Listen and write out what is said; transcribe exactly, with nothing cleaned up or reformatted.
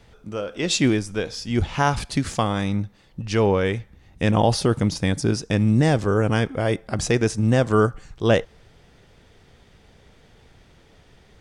The issue is this. You have to find joy in all circumstances and never, and I, I, I say this, never let